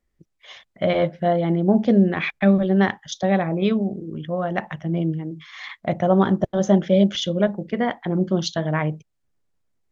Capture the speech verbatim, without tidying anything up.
آه، فيعني ممكن احاول ان انا اشتغل عليه، واللي هو لا تمام يعني، آه، طالما انت مثلا فاهم في شغلك وكده انا ممكن اشتغل عادي.